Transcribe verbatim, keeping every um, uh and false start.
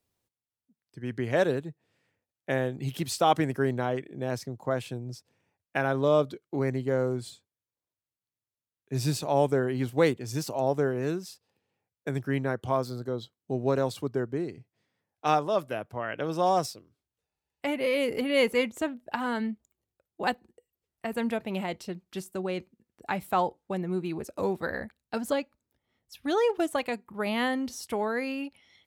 to be beheaded, and he keeps stopping the Green Knight and asking him questions. And I loved when he goes, is this all there? He goes, wait, is this all there is? And the Green Knight pauses and goes, well, what else would there be? I love that part. It was awesome. It is. It is. It's a, um, what, as I'm jumping ahead to just the way I felt when the movie was over, I was like, this really was like a grand story